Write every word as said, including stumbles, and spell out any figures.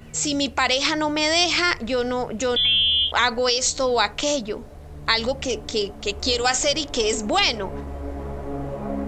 Si mi pareja no me deja, yo no, yo hago esto o aquello. Algo que, que, que quiero hacer y que es bueno.